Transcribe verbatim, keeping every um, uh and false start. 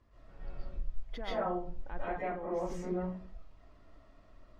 Tchau, até a próxima.